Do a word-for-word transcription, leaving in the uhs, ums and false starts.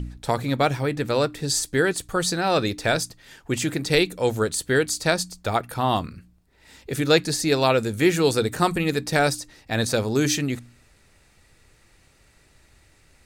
talking about how he developed his Spirits Personality Test, which you can take over at spirits test dot com. If you'd like to see a lot of the visuals that accompany the test and its evolution, you